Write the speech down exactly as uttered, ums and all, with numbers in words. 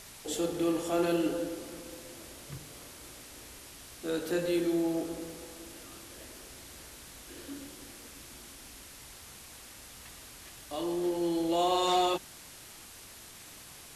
سد الخلل اعتدلوا الله